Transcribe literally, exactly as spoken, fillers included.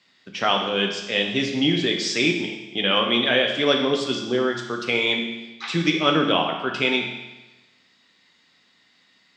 the childhoods, and his music saved me. You know, I mean, I, I feel like most of his lyrics pertain to the underdog, pertaining